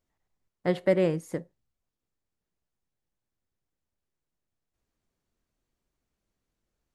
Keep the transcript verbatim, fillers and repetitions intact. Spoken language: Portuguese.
a experiência.